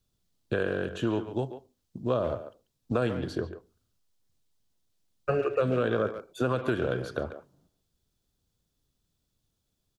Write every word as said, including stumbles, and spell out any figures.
えー中国語はないんですよ。単語単語の間がつながってるじゃないですか。